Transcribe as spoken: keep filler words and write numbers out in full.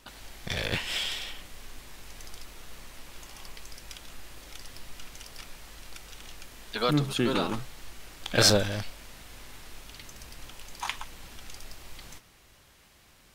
Det er godt, du beskytter dig. Altså...